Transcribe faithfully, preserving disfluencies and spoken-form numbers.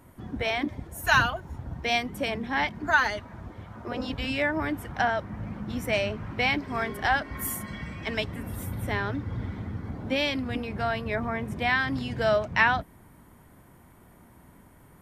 Bend. South. Bend, Tin Hut. Pride. When you do your horns up, you say bend, horns up, and make the sound. Then when you're going your horns down, you go out